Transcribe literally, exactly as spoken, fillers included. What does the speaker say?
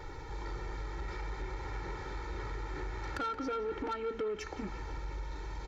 Как зовут мою дочку?